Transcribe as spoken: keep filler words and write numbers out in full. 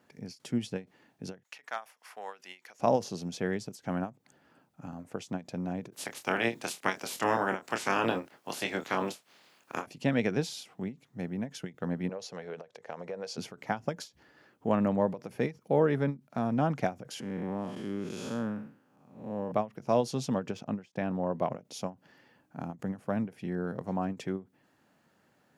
is Tuesday is our kickoff for the Catholicism series that's coming up. Um, first night tonight at six thirty. Despite the storm, we're going to push on, and we'll see who comes. Uh, if you can't make it this week, maybe next week, or maybe you know somebody who would like to come. Again, this is for Catholics who want to know more about the faith, or even uh, non-Catholics who or about Catholicism or just understand more about it. So uh, bring a friend if you're of a mind to